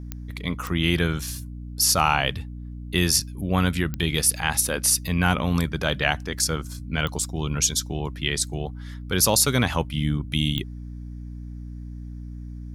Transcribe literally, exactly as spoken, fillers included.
and creative side is one of your biggest assets in not only the didactics of medical school or nursing school or P A school, but it's also going to help you be